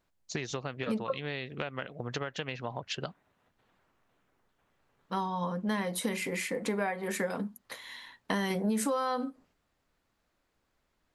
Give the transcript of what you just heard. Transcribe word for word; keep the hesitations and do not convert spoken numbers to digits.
自己做饭比较多，你做因为外面我们这边真没什么好吃的。哦，那也确实是这边儿就是，嗯、你说